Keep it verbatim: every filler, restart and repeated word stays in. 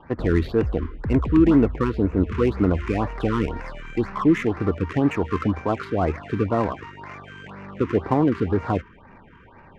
planetary system, including the presence and placement of gas giants, is crucial to the potential for complex life to develop. The proponents of this hypothesis